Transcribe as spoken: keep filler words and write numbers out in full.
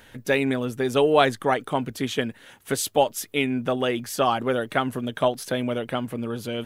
Dean Millers, there's always great competition for spots in the league side, whether it come from the Colts team, whether it come from the reserves.